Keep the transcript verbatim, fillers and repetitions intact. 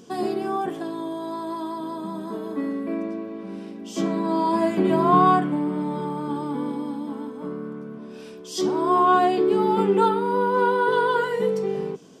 Shine your light, shine your light, shine your light.